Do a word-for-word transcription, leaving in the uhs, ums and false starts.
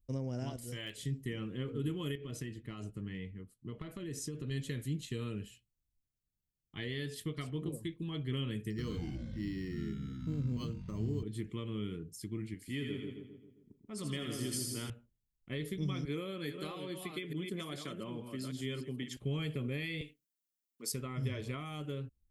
com a namorada. Fé, te entendo. Eu, eu demorei pra sair de casa também. Eu, meu pai faleceu também, eu tinha vinte anos. Aí, tipo, acabou que eu fiquei com uma grana, entendeu? De, uhum. de plano de seguro de vida. Mais ou menos isso, né? Aí eu fiquei com uma uhum. grana e tal, e fiquei muito relaxadão. Fiz um dinheiro com Bitcoin também. Comecei a dar uma uhum. viajada.